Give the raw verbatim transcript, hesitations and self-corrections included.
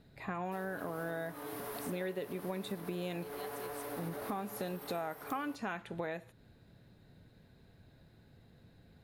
counter or mirror that you're going to be in, in constant uh, contact with.